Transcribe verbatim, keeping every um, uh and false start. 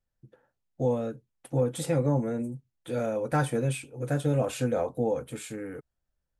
我我之前有跟我们呃，我大学的时，我大学的老师聊过，就是。